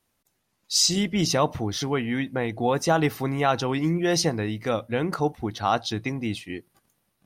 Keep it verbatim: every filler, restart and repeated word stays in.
西毕晓普是位于美国加利福尼亚州因约县的一个人口普查指定地区。